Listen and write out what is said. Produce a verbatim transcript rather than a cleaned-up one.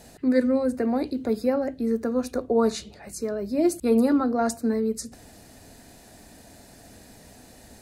Вернулась домой и поела. Из-за того, что очень хотела есть, я не могла остановиться.